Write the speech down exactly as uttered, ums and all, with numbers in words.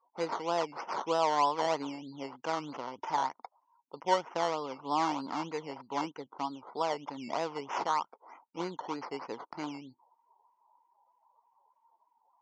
His legs swell already and his gums are attacked. The poor fellow is lying under his blankets on the sledge, and every shock increases his pain.